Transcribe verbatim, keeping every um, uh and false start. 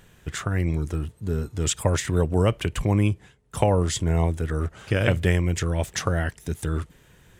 the train where the, the those cars derailed. We're up to twenty cars now that are okay. have damage or off track that they're